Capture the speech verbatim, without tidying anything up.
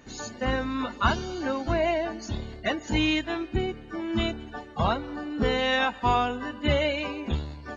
Them underwears and see them picnic on their holiday.